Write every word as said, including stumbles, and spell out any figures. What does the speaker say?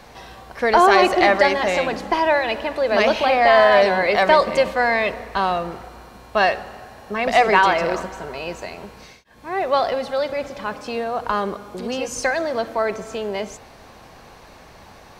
criticize oh, I could have everything. done that so much better, and I can't believe I my look like that, or it everything. felt different. Um, but Miami Ballet detail. always looks amazing. All right, well, it was really great to talk to you. Um, we too. certainly look forward to seeing this.